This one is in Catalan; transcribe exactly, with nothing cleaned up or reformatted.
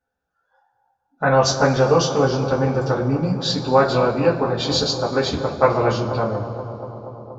En els penjadors que l'Ajuntament determini situats a la via quan així s'estableixi per part de l'Ajuntament.